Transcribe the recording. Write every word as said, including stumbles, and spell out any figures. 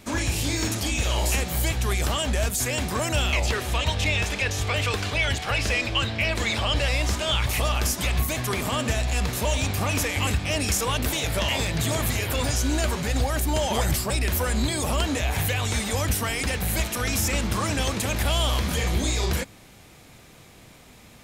Three huge deals at Victory Honda of San Bruno. It's your final chance to get special clearance pricing on every Honda in stock. Plus, get Victory Honda employee pricing on any select vehicle. And your vehicle has never been worth more when traded for a new Honda. Value your trade at victory san bruno dot com. Then we'll